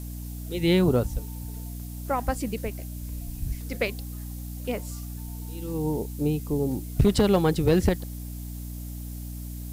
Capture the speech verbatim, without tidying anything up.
మీది ఏ ఊరు అసలు? ప్రాపర్ సిద్దిపేట. సిద్దిపేట. ఎస్. మీరు మీకు ఫ్యూచర్లో మంచి వెల్ సెట్